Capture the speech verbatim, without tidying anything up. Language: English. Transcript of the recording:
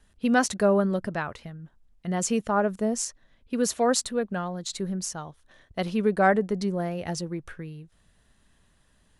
He must go and look about him, and as he thought of this, he was forced to acknowledge to himself that he regarded the delay as a reprieve.